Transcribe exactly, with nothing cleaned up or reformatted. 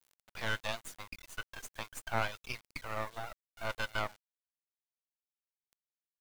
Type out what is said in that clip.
pair dancing is a distinct style in Kerala. I don't know.